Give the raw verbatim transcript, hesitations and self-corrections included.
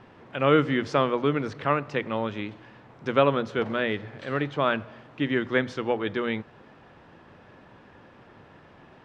an overview of some of Illumina's current technology developments we've made and really try and give you a glimpse of what we're doing.